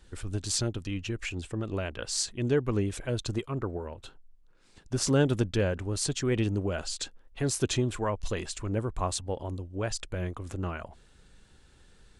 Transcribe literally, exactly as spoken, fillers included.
for the descent of the Egyptians from Atlantis in their belief as to the underworld. This land of the dead was situated in the west, hence the tombs were all placed, whenever possible, on the west bank of the Nile.